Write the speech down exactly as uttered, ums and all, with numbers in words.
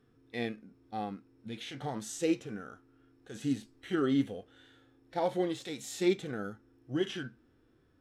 and um, they should call him Sataner, because he's pure evil. California State Sataner Richard